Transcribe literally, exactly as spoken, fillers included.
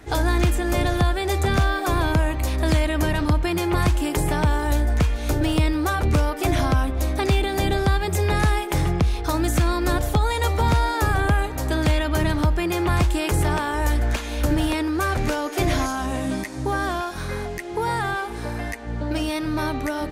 All I need's a little love in the dark, a little, but I'm hoping it might kickstart me and my broken heart. I need a little loving tonight. Hold me so I'm not falling apart. The little, but I'm hoping it might kickstart me and my broken heart. Whoa, whoa, me and my broken